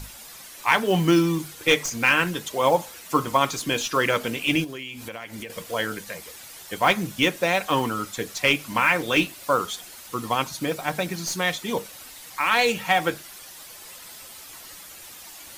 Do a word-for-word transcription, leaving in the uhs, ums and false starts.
I will move picks nine to twelve for Devonta Smith straight up in any league that I can get the player to take it. If I can get that owner to take my late first for Devonta Smith, I think it's a smash deal. I have a